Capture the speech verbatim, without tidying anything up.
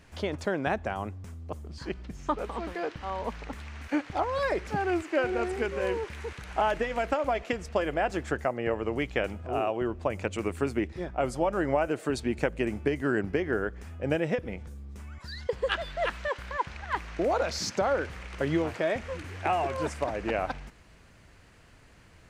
Can't turn that down. Oh, jeez. That's so good. Oh. All right. That is good. That's good, Dave. Uh, Dave, I thought my kids played a magic trick on me over the weekend. Uh, we were playing catch with a Frisbee. Yeah. I was wondering why the Frisbee kept getting bigger and bigger, and then it hit me. What a start. Are you okay? Oh, just fine, yeah.